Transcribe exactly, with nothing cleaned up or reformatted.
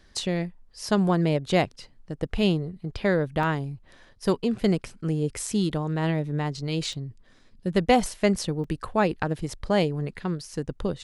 Sure, someone may object that the pain and terror of dying so infinitely exceed all manner of imagination, that the best fencer will be quite out of his play when it comes to the push.